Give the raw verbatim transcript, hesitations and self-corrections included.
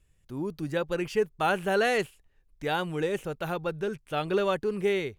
तू तुझ्या परीक्षेत पास झालायस, त्यामुळे स्वतःबद्दल चांगलं वाटून घे.